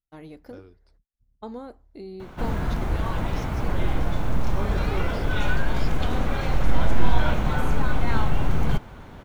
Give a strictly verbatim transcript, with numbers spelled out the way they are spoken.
yakın. Evet. Ama e, bambaşka bir